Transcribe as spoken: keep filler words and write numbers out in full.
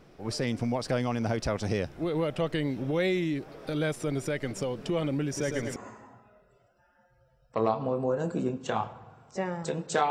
What we're seeing from what's going on in the hotel to here? We're talking way less than a second, so two hundred milliseconds. Và lọ môi môi nó cứ dừng chọn, chấn chọn.